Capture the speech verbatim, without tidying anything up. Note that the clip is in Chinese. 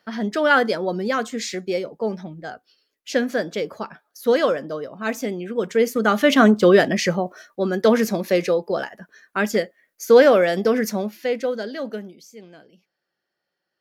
很重要的点，我们要去识别有共同的身份这块，所有人都有，而且你如果追溯到非常久远的时候，我们都是从非洲过来的，而且所有人都是从非洲的六个女性那里。